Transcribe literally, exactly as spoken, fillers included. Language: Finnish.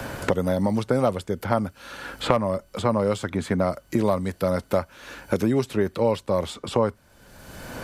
tarina. Ja mä muistan elävästi, että hän sanoi, sanoi jossakin siinä illan mittaan, että, että U Street All Stars soit